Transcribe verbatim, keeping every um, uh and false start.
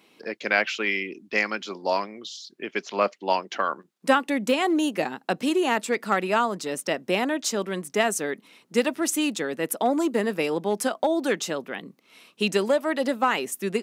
it can actually damage the lungs if it's left long term. Doctor Dan Miga, a pediatric cardiologist at Banner Children's Desert, did a procedure that's only been available to older children. He delivered a device through the